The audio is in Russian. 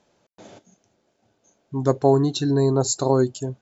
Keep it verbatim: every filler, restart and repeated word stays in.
дополнительные настройки